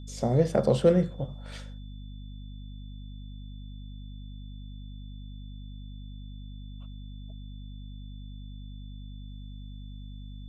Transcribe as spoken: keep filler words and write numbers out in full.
Ça reste attentionné, quoi.